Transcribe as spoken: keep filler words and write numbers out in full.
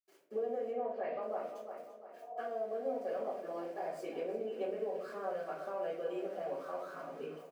มื้อหนึ่งนี่เราใส่ต้องแบบเออมื้อหนึ่งใส่ต้องแบบร้อยแปดสิบยังไม่ยังไม่รวมข้าวเลยค่ะข้าวไรเบอรี่ก็แพงกว่าข้าวขาวอีก